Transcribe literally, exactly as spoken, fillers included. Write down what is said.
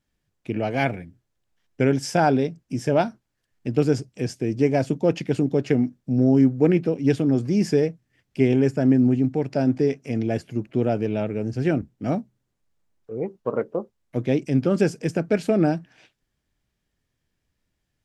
que lo agarren. Pero él sale y se va. Entonces, este, llega a su coche, que es un coche muy bonito, y eso nos dice que él es también muy importante en la estructura de la organización, ¿no? Sí, correcto. Ok, entonces esta persona